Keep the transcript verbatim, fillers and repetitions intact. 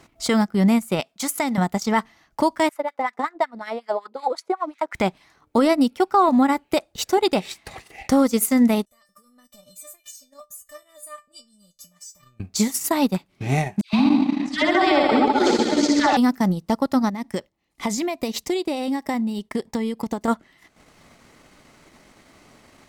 小学よねん生、じゅっさいの私は、公開されたガンダムの映画をどうしても見たくて、親に許可をもらって一人で、当時住んでいた群馬県伊勢崎市のスカラ座に見に行きました。うん、じゅっさいで。ねえ。それまで映画館に行ったことがなく、初めて一人で映画館に行くということと、